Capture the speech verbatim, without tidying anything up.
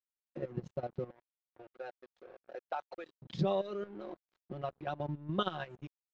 ed è stato un grande giorno, e da quel giorno non abbiamo mai